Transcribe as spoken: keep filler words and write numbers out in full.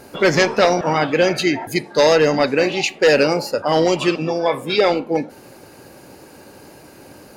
Representa uma grande vitória, uma grande esperança, onde não havia um